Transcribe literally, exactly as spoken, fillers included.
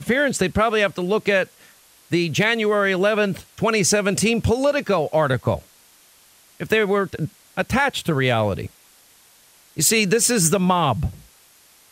interference, they'd probably have to look at the January eleventh, twenty seventeen Politico article if they were attached to reality. You see, this is the mob.